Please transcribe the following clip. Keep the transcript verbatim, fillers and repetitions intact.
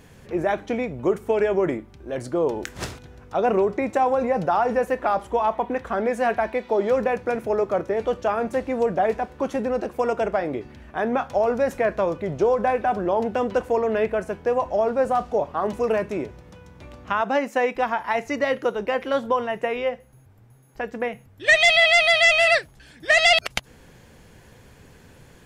is actually good for your body. Let's go. अगर रोटी चावल या दाल जैसे कार्ब्स को आप अपने खाने से हटा के कोई और डाइट प्लान फॉलो करते हैं तो चांस है कि वो डाइट आप कुछ ही दिनों तक फॉलो कर पाएंगे। एंड मैं ऑलवेज कहता हूँ कि जो डाइट आप लॉन्ग टर्म तक फॉलो नहीं कर सकते वो ऑलवेज आपको हार्मफुल रहती है। हाँ भाई सही कहा, ऐसी डाइट को तो गेट लॉस बोलना चाहिए सच में।